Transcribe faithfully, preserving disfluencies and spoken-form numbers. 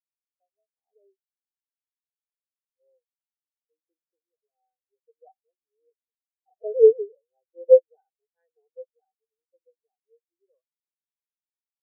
Con nó thả đi. Ồ, cũng cũng cũng là nhiều công đoạn đó chị Nguyên. Tôi nghĩ là chưa đơn giản, hai món đơn giản nhưng không đơn giản như thế rồi.